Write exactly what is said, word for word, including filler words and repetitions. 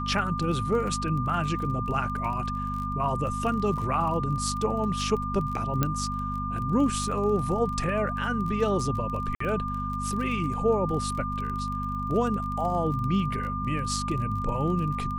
chanters versed in magic and the black art, while the thunder growled and storms shook the battlements, and Rousseau, Voltaire, and Beelzebub appeared, three horrible spectres, one all meagre, mere skin and bone, and could